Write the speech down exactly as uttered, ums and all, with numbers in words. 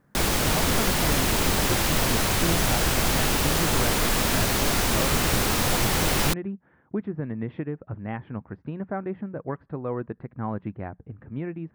Which is an initiative of National Christina Foundation that works to lower the technology gap in communities